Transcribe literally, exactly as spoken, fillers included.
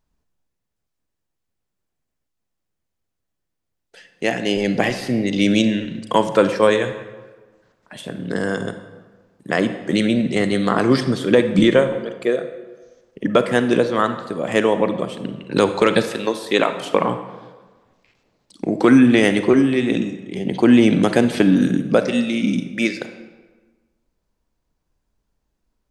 يعني باحس إن اليمين أفضل شوية، عشان لعيب اليمين يعني ما عليهوش مسؤولية كبيرة، وغير كده الباك هاند لازم عنده تبقى حلوة برضه، عشان لو الكرة جت في النص يلعب بسرعة. وكل يعني كل يعني كل مكان في الباتل ليه ميزة.